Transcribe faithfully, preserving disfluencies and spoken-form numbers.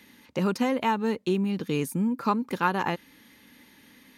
Der Hotelerbe Emil Dresen kommt gerade als